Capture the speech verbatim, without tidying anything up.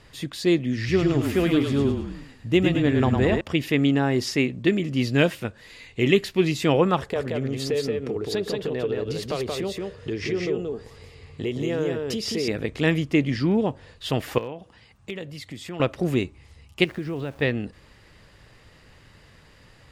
Succès du Giorno Furioso d'Emmanuel Lambert, prix Femina Essai deux mille dix-neuf, et l'exposition remarquable du MUSEM pour le cinquantenaire de la disparition de Giono. Les liens tissés avec l'invité du jour sont forts et la discussion l'a prouvé. Quelques jours à peine